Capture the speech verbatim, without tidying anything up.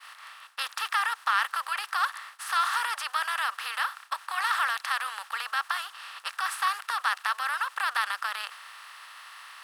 ଏଠିକାର ପାର୍କଗୁଡ଼ିକ ସହର ଜୀବନର ଭିଡ଼ ଓ କୋଳାହଳ ଠାରୁ ମୁକୁଳିବା ପାଇଁ ଏକ ଶାନ୍ତ ବାତାବରଣ ପ୍ରଦାନ କରେ।